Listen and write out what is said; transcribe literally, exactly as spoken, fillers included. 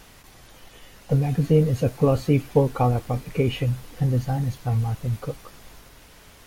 The magazine is a glossy four-color publication, and design is by Martin Cook.